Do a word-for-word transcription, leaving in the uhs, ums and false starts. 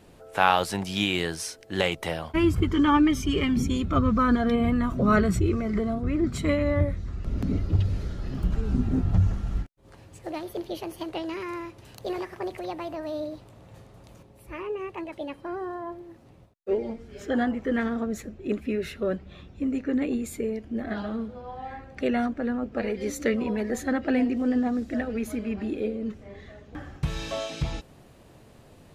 Thousand years later. Guys, dito na kami C M C. Pababa na rin. Nakuha lang si Imelda ng wheelchair. So guys, infusion center na. Tinulak ako ni Kuya by the way. Sana tanggapin ako. So, so nandito na nga kami sa infusion. Hindi ko naisip na ano, kailangan pala magpa-register ni Imelda. Sana pala hindi muna namin pinauwi si B B N.